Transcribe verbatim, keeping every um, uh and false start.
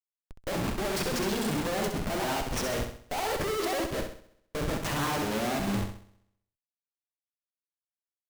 What was the team from going to come out and say, oh, who's open? But the power